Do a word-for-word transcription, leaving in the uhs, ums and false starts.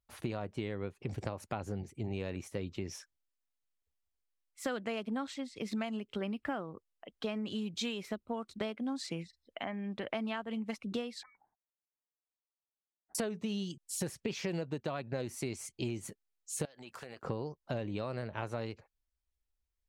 the idea of infantile spasms in the early stages? So diagnosis is mainly clinical. Can E E G support diagnosis and any other investigation? So the suspicion of the diagnosis is certainly clinical early on. And as I